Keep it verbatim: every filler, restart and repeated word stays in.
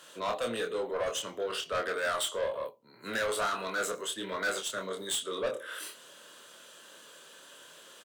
No, tam je dolgoročno boljše, da ga dejansko ne vzamemo, ne zaposlimo, ne začnemo z njim sodelovati.